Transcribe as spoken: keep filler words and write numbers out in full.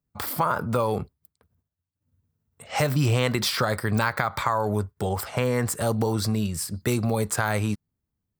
Font, though, heavy-handed striker, knockout power with both hands, elbows, knees. Big Muay Thai. He